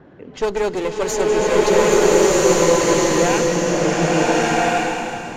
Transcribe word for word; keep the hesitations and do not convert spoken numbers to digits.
Yo creo que el esfuerzo que se ha hecho